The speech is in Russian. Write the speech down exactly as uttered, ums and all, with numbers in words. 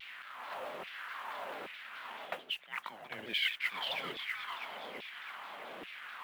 Сколько времени сейчас?